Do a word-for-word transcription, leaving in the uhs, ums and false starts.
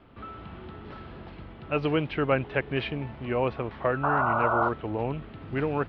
As a wind turbine technician, you always have a partner and you never work alone. We don't work